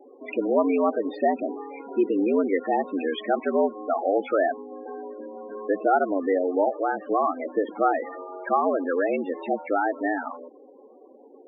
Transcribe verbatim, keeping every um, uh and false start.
can warm you up in seconds, keeping you and your passengers comfortable the whole trip. This automobile won't last long at this price. Call and arrange a test drive now.